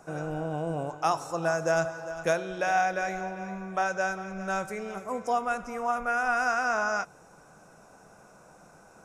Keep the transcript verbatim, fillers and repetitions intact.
أخلده كلا لينبذن في الحطمة وما